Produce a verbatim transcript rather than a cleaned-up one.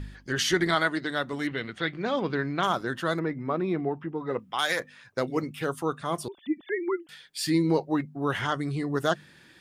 they're shitting on everything I believe in. It's like, no, they're not. They're trying to make money and more people are going to buy it that wouldn't care for a console. Seeing what we're having here with that.